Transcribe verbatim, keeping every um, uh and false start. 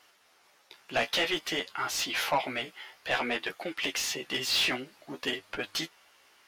La cavité ainsi formée permet de complexer des ions ou des petites